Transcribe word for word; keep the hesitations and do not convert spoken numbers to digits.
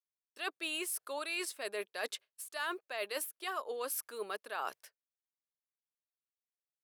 ترٛے پیٖس queries feather touch stamp pads کیٛاہ اوس قۭمتھ راتھ؟